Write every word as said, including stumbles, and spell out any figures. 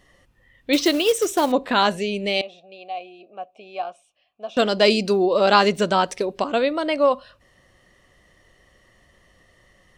Više nisu samo Kazi, Nežnina i Matijas, znaš, ono, da idu raditi zadatke u parovima, nego